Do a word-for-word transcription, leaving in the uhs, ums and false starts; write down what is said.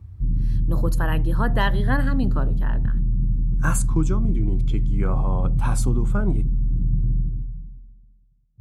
نخود فرنگی‌ها دقیقاً همین کارو کردن. از کجا میدونید که گیاها تصادفاً یک